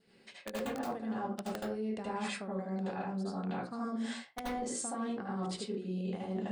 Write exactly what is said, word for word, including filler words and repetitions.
Open up affiliate dash program dot amazon dot com and sign up to be an